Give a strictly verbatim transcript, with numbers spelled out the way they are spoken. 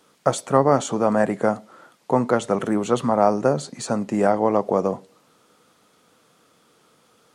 Es troba a Sud-amèrica: conques dels rius Esmeraldas i Santiago a l'Equador.